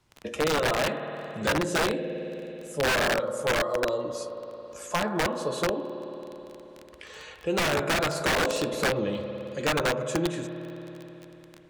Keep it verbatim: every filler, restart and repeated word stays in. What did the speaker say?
K L I, then they say, for for around five months or so. Then I got a scholarship suddenly. I got an opportunity